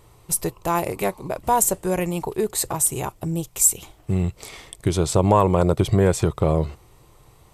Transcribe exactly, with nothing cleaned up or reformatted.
ja päässä pyörii niin kuin yksi asia, miksi? Hmm. Kyseessä on maailmanennätysmies, joka on